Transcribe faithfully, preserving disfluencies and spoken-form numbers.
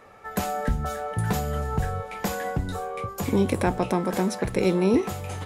Ini kita potong-potong seperti ini.